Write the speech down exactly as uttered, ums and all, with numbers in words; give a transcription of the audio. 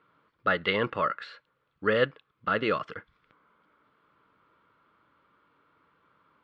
by Dan Parks. Read by the author.